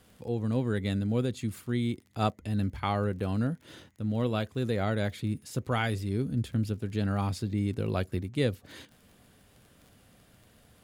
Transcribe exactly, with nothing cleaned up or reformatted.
over and over again, the more that you free up and empower a donor, the more likely they are to actually surprise you in terms of their generosity they're likely to give.